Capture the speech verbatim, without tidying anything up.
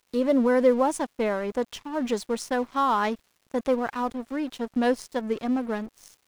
Even where there was a ferry, the charges were so high that they were out of reach of most of the emigrants.